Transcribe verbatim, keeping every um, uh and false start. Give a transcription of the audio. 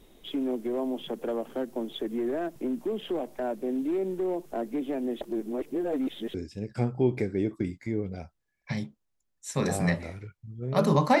sino que vamos a trabajar con seriedad, incluso hasta atendiendo a aquellas necesidades。そうですね、観光客がよく行くような。はい、そうですね。あと若い